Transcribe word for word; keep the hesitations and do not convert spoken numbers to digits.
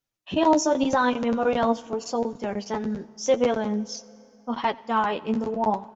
He also designed memorials for soldiers and civilians who had died in the war.